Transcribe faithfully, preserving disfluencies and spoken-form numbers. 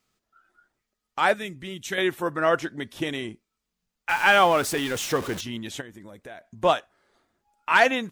I think being traded for Benardrick McKinney, I don't want to say, you know, stroke of genius or anything like that, but I didn't